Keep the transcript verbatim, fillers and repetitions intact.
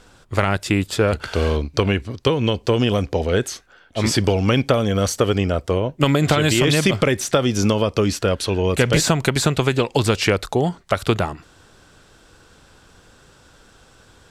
vrátiť. To, to, mi, to, no, to mi len povedz. Či si bol mentálne nastavený na to, no, mentálne že vieš som neba... si predstaviť znova to isté absolvovať keby späť? Som, keby som to vedel od začiatku, tak to dám.